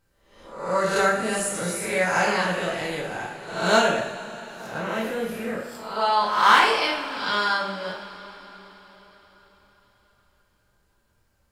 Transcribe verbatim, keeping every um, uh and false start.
or darkness or fear. I don't want to feel any of that. None of it. I don't like feeling fear. Well, I am, um...